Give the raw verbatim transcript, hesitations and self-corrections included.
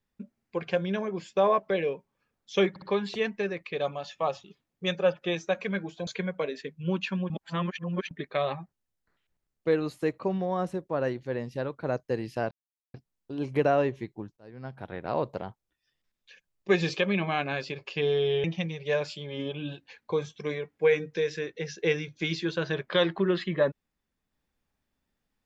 porque a mí no me gustaba, pero soy consciente de que era más fácil. Mientras que esta que me gusta es que me parece mucho, mucho, mucho, muy complicada. Pero usted, ¿cómo hace para diferenciar o caracterizar el grado de dificultad de una carrera a otra? Pues es que a mí no me van a decir que ingeniería civil, construir puentes, es, edificios, hacer cálculos gigantes